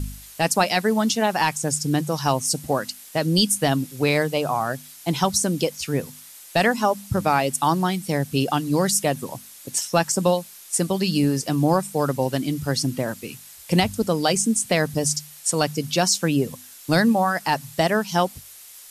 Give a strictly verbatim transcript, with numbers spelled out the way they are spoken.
That's why everyone should have access to mental health support that meets them where they are and helps them get through. BetterHelp provides online therapy on your schedule. It's flexible, simple to use, and more affordable than in-person therapy. Connect with a licensed therapist selected just for you. Learn more at BetterHelp